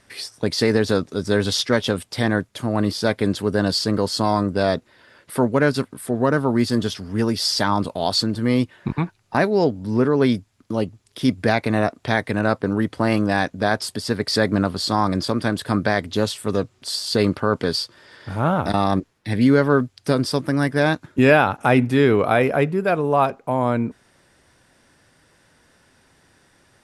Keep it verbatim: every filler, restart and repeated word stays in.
like say there's a there's a stretch of ten or twenty seconds within a single song that for whatever for whatever reason just really sounds awesome to me, mm-hmm. I will literally like keep backing it up, packing it up and replaying that that specific segment of a song, and sometimes come back just for the same purpose. Ah. Um, have you ever done something like that? Yeah, I do. I, I do that a lot on